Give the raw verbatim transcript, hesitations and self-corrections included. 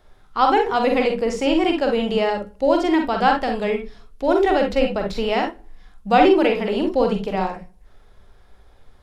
அவன் அவைகளுக்கு சேகரிக்க வேண்டிய போஜன பதார்த்தங்கள் போன்றவற்றை பற்றிய வழிமுறைகளையும் போதிக்கிறார்.